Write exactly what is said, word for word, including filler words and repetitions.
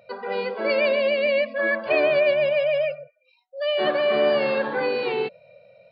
Receive her King, live free.